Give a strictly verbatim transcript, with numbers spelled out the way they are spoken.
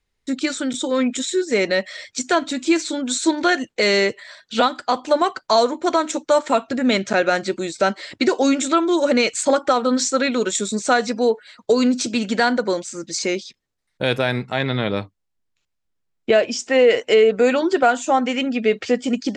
Türkiye sunucusu oyuncusuyuz yani. Cidden Türkiye sunucusunda e, rank atlamak Avrupa'dan çok daha farklı bir mental bence bu yüzden. Bir de oyuncuların bu hani salak davranışlarıyla uğraşıyorsun. Sadece bu oyun içi bilgiden de bağımsız bir şey. Evet, aynen, aynen öyle. Ya işte e, böyle olunca ben şu an dediğim gibi Platin ikide